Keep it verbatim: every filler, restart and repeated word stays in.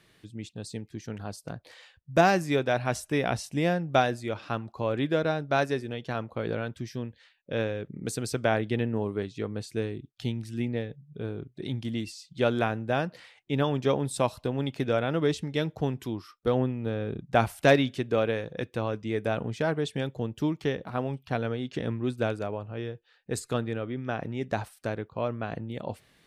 میشناسیم توشون هستن. بعضیا در هسته اصلی هن، بعضیا همکاری دارن. بعضی از اینایی که همکاری دارن توشون مثل مثل برگن نروژ یا مثل کینگزلین انگلیس یا لندن، اینا اونجا اون ساختمونی که دارن رو بهش میگن کنتور. به اون دفتری که داره اتحادیه در اون شهر بهش میگن کنتور، که همون کلمه‌ای که امروز در زبانهای اسکاندیناوی معنی دفتر کار، معنی